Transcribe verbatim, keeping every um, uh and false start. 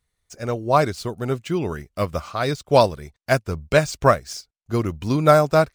and a wide assortment of jewelry of the highest quality at the best price. Go to Blue Nile dot